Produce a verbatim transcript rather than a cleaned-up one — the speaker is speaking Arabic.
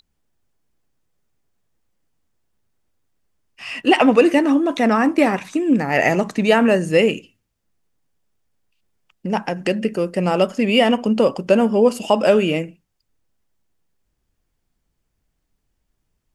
لا، ما بقولك انا هم كانوا عندي عارفين ع- علاقتي بيه عامله ازاي. لا بجد، ك- كان علاقتي بيه، انا كنت كنت انا وهو صحاب قوي يعني.